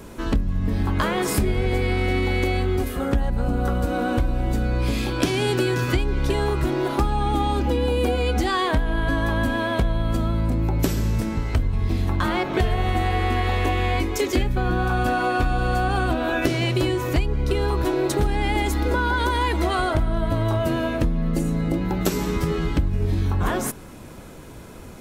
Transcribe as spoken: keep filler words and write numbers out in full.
I sing forever. If you think you can hold me down, I beg to differ. If you think you can twist my words, I'll